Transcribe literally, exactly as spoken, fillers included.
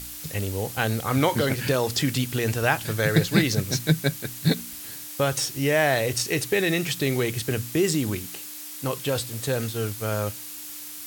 anymore. And I'm not going to delve too deeply into that for various reasons. But yeah, it's it's been an interesting week. It's been a busy week, not just in terms of uh,